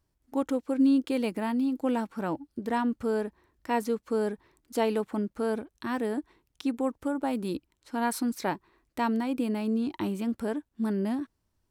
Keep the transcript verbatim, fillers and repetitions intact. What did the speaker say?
गथ'फोरनि गेलेग्रानि गलाफोराव ड्रामफोर, काजुफोर, जाइल'फनफोर आरो कीब'र्डफोर बायदि सरासनस्रा दामनाय देनायनि आइजेंफोर मोननो।